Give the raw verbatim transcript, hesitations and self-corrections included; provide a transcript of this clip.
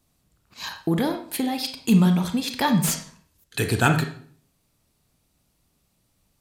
Oder vielleicht immer noch nicht ganz. Der Gedanke